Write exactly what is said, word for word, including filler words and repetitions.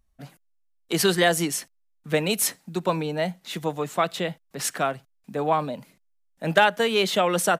Iisus le-a zis, veniți după mine și vă voi face pescari de oameni. Îndată ei și-au lăsat